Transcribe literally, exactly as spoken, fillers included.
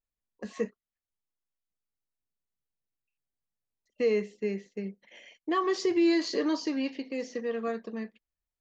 Se- Sim, sim, sim. Não, mas sabias, eu não sabia, fiquei a saber agora também.